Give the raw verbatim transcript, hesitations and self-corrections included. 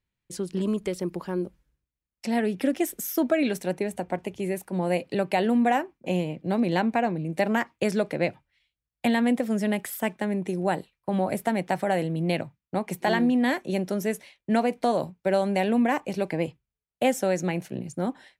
esos límites empujando. Claro, y creo que es súper ilustrativa esta parte que dices como de lo que alumbra, eh, ¿no? Mi lámpara o mi linterna es lo que veo. En la mente funciona exactamente igual, como esta metáfora del minero, ¿no? Que está mm. la mina y entonces no ve todo, pero donde alumbra es lo que ve. Eso es mindfulness, ¿no?